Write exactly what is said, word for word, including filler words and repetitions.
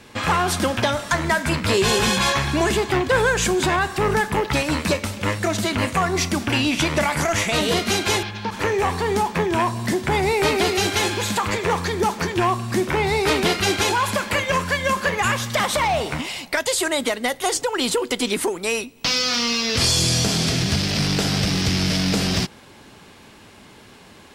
Passe ton temps à naviguer. Moi j'ai tant de choses à te raconter. Quand je téléphone, je t'oublie, j'ai de raccrocher. Occupé. Quand t'es sur Internet, laisse donc les autres te téléphoner.